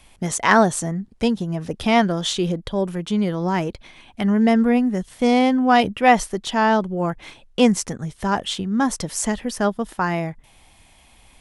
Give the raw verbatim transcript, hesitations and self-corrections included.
Miss Allison, thinking of the candle she had told Virginia to light, and remembering the thin white dress the child wore, instantly thought she must have set herself afire.